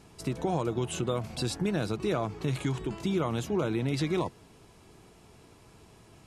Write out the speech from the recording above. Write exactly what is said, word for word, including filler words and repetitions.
kohale kutsuda, sest mine sa tea, ehk juhtub tiirane suleline isegi lapp.